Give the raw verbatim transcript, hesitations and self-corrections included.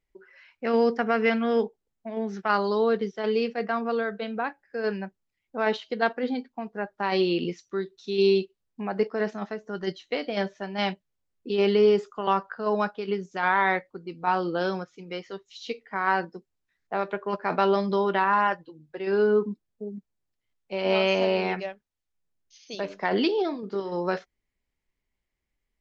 Eu estava vendo os valores ali, vai dar um valor bem bacana. Eu acho que dá para a gente contratar eles, porque uma decoração faz toda a diferença, né? E eles colocam aqueles arcos de balão, assim, bem sofisticado. Dava para colocar balão dourado, branco. Nossa, É, amiga. vai Sim. ficar lindo, vai